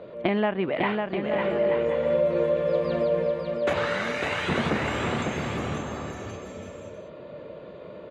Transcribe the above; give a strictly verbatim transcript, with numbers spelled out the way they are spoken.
En la ribera. En la ribera. En la ribera.